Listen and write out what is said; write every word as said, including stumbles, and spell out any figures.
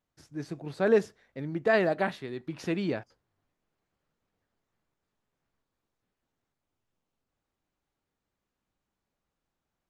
de sucursales en mitad de la calle, de pizzerías.